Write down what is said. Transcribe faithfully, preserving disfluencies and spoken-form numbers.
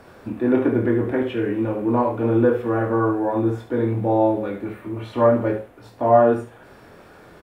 they look at the bigger picture. You know, we're not gonna live forever. We're on this spinning ball. Like we're surrounded by stars.